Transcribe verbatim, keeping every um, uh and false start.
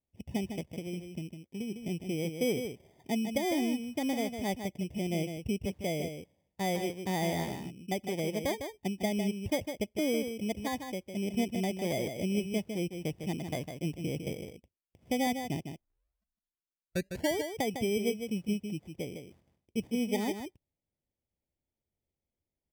the concept of instant leads into your food. And then some of those types of containers, people say, I, I um, microwave them, and then you put the food in the plastic and you put it in the microwave, and you just leach the chemicals into your food. So that's not it. A quote by David Suzuki states, if you want